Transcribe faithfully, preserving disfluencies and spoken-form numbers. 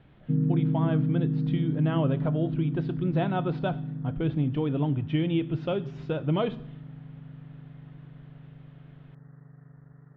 forty-five minutes to an hour. They cover all three disciplines and other stuff. I personally enjoy the longer journey episodes uh, the most.